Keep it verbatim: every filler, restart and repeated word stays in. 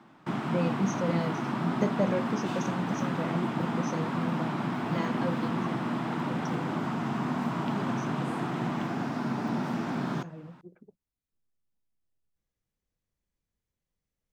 de historias de terror que supuestamente son reales porque se demanda la audiencia.